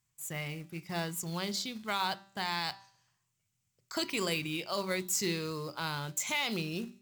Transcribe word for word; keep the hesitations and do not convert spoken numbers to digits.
say, because when she brought that cookie lady over to uh, Tammy,